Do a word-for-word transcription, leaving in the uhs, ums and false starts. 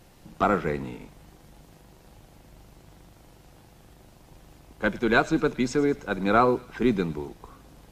поражении. Капитуляцию подписывает адмирал Фриденбург.